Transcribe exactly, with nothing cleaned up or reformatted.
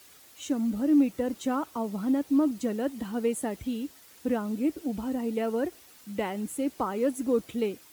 शंभर मीटरच्या आव्हानात्मक जलद धावेसाठी रांगेत उभा राहिल्यावर डॅनचे पायच गोठले.